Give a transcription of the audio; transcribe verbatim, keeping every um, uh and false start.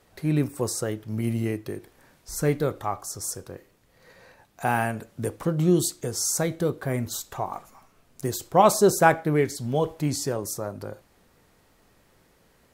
T lymphocyte mediated cytotoxicity, and they produce a cytokine storm. This process activates more T cells and uh,